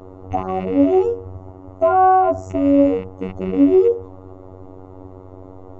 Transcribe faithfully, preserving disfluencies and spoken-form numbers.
तारे, ता से तितली,